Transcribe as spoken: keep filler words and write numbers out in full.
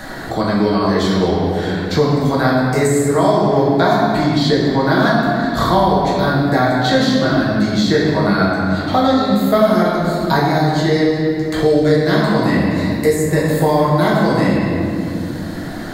گناهش رو، چون کند اصرار و بد پیشه کند، خاک اندر چشم اندیشه کند. حالا این فرد اگر که توبه نکنه، استغفار نکنه،